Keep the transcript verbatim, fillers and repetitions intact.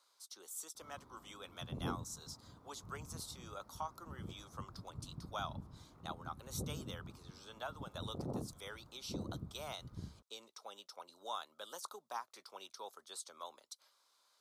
to a systematic review and meta-analysis, which brings us to a Cochrane review from twenty twelve. Now, we're not going to stay there because there's another one that looked at this very issue again in twenty twenty-one. But let's go back to twenty twelve for just a moment.